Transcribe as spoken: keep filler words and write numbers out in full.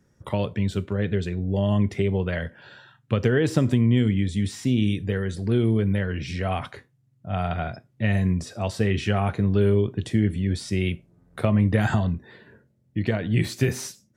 recall it being so bright. There's a long table there, but there is something new. As you see, there is Lou and there is Jacques. Uh, and I'll say Jacques and Lou, the two of you see coming down. You got Eustace